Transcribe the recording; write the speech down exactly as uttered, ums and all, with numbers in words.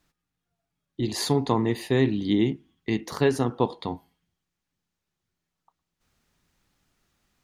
Ils sont en effet liés et très importants.